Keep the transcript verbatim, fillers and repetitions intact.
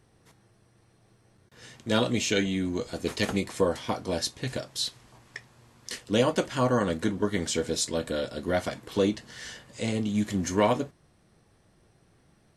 Now let me show you uh, the technique for hot glass pickups. Lay out the powder on a good working surface like a, a graphite plate, and you can draw the